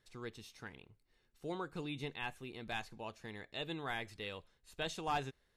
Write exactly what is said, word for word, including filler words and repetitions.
to Rich's training. Former collegiate athlete and basketball trainer Evan Ragsdale specializes